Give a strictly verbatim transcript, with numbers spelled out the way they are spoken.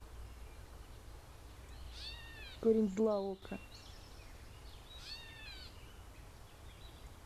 корень зла okko